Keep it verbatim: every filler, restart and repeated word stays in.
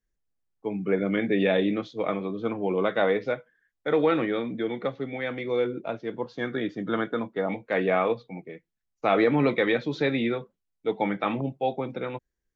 completamente, y ahí nos, a nosotros se nos voló la cabeza. Pero bueno, yo, yo nunca fui muy amigo de él al cien por ciento y simplemente nos quedamos callados, como que sabíamos lo que había sucedido, lo comentamos un poco entre nosotros